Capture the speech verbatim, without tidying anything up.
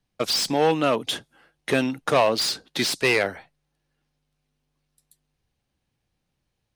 of small note can cause despair.